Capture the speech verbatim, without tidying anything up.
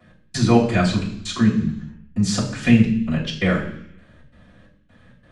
Missus Oldcastle screamed and sunk fainting on a chair.